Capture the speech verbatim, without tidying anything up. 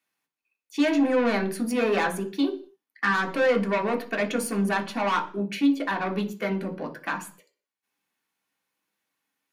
Tiež milujem cudzie jazyky a to je dôvod, prečo som začala učiť a robiť tento podcast.